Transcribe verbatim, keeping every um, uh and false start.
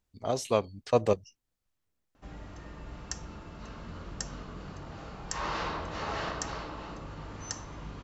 اصلا اتفضل.